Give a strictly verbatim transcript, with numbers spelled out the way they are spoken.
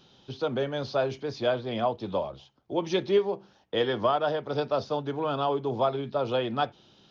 também mensagens especiais em outdoors. O objetivo é elevar a representação de Blumenau e do Vale do Itajaí na